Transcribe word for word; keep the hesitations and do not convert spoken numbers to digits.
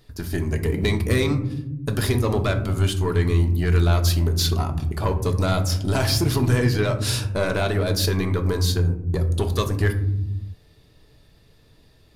te vinden. Ik denk één, het begint allemaal bij bewustwording in je relatie met slaap. Ik hoop dat na het luisteren van deze uh, radio-uitzending dat mensen ja, toch dat een keer